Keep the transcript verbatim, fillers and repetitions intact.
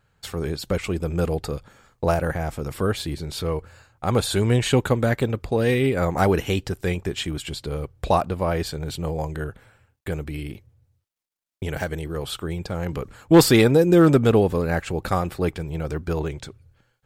for the, especially the middle to latter half of the first season. So I'm assuming she'll come back into play. Um, I would hate to think that she was just a plot device and is no longer going to be, you know, have any real screen time, but we'll see. And then they're in the middle of an actual conflict, and, you know, they're building to